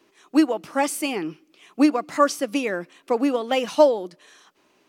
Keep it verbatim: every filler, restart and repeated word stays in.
We will press in. We will persevere, for we will lay hold